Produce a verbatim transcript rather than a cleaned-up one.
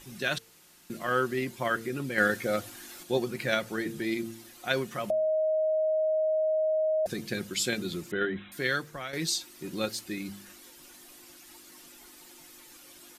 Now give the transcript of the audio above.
destination R V park in America, what would the cap rate be? I would probably think ten percent is a very fair price. It lets the